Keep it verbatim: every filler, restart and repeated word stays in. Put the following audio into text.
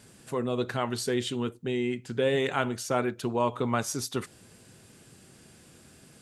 for another conversation with me. Today, I'm excited to welcome my sister